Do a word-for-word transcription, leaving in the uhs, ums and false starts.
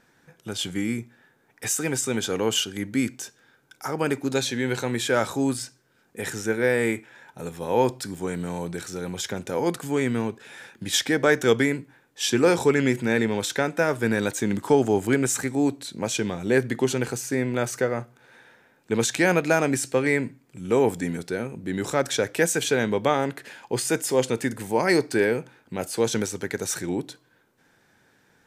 לשביעי, עשרים עשרים ושלוש, ריבית ארבע נקודה שבעים וחמישה אחוז, החזרי הלוואות גבוהים מאוד, החזרי משכנתאות גבוהים מאוד, משקי בית רבים שלא יכולים להתנהל עם המשכנתה ונאלצים למכור ועוברים לסחירות, מה שמעלה את ביקוש הנכסים להשכרה. למשקיעי הנדל"ן המספרים לא עובדים יותר, במיוחד כשהכסף שלהם בבנק עושה תשואה שנתית גבוהה יותר מהתשואה שמספקת הסחירות.